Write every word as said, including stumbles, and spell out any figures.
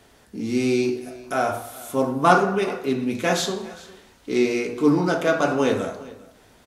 y a formarme, en mi caso, eh, con una capa nueva.